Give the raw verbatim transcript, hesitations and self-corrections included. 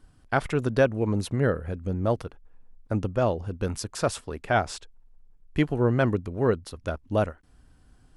After the dead woman's mirror had been melted, and the bell had been successfully cast, people remembered the words of that letter.